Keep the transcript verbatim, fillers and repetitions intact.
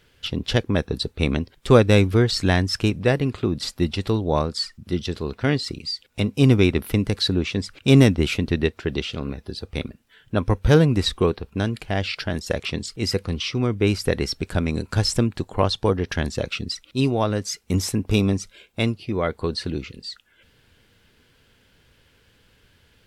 check methods of payment to a diverse landscape that includes digital wallets, digital currencies, and innovative fintech solutions in addition to the traditional methods of payment. Now, propelling this growth of non-cash transactions is a consumer base that is becoming accustomed to cross-border transactions, e-wallets, instant payments, and Q R code solutions.